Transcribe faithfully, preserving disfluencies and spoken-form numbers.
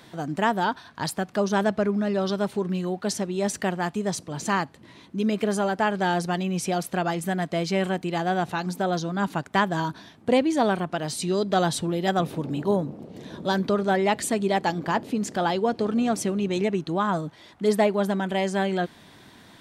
D'entrada, ha estat causada per una llosa de formigó que s'havia esquerdat i desplaçat. Dimecres a la tarda es van iniciar els treballs de neteja i retirada de fangs de la zona afectada, previs a la reparació de la solera del formigó. L'entorn del llac seguirà tancat fins que l'aigua torni al seu nivell habitual. Des d'Aigües de Manresa i la